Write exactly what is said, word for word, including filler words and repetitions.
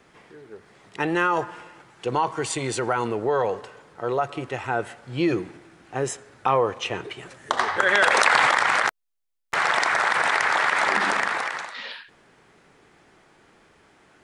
And now, democracies around the world are lucky to have you as our champion. Hear, hear.